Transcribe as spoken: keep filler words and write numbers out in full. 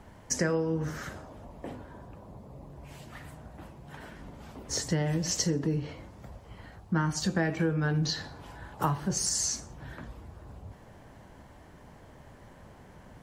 Stove, stairs to the master bedroom and office.